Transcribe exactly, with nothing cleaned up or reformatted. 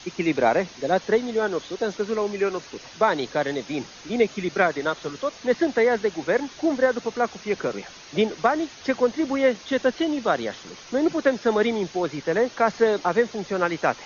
echilibrare, de la trei milioane opt sute am scăzut la un milion opt sute. Banii care ne vin din echilibrare din absolut tot ne sunt tăiați de guvern cum vrea după placul fiecăruia. Din banii ce contribuie cetățenii Variașului. Noi nu putem să mărim impozitele ca să avem funcționalitate.